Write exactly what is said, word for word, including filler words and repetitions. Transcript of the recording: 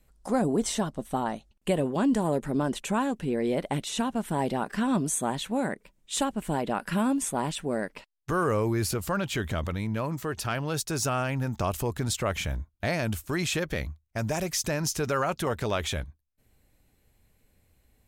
grow with Shopify. Get a one dollar per month trial period at shopify.com slash work. Shopify.com slash work. Burrow is a furniture company known for timeless design and thoughtful construction, and free shipping, and that extends to their outdoor collection.